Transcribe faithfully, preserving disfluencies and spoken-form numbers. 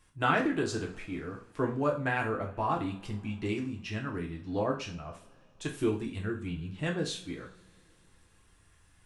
Neither does it appear from what matter a body can be daily generated large enough to fill the intervening hemisphere.